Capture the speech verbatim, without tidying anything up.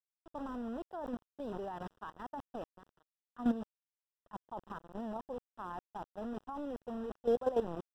ประมาณไม่เกินสี่เดือนนะคะน่าจะเห็นนะคะอันนี้สอบถามนิดนึงว่าคุณลูกค้าแบบได้มีช่องมีเป็น YouTube อะไรอย่างนี้